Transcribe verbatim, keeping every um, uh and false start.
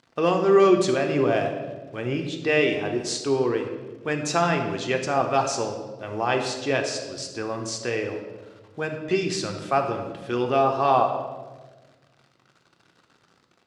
Along the road to anywhere, when each day had its story, when time was yet our vassal, and life's jest was still unstale, when peace unfathomed filled our heart,